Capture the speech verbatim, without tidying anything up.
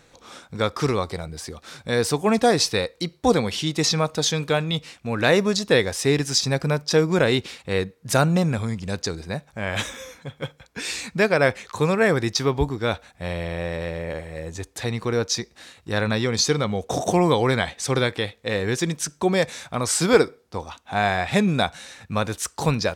が来るわけなんですよ。えー、そこに対して一歩でも引いてしまった瞬間にもうライブ自体が成立しなくなっちゃうぐらい、えー、残念な雰囲気になっちゃうんですね。えー、だからこのライブで一番僕が、えー、絶対にこれはちやらないようにしてるのはもう心が折れない、それだけ。えー、別に突っ込めあの滑るとか、えー、変なまで突っ込んじゃ